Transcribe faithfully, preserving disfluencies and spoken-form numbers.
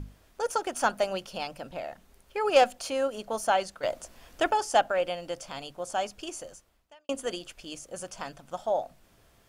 Let's look at something we can compare. Here we have two equal-sized grids. They're both separated into ten equal-sized pieces. That means that each piece is a tenth of the whole.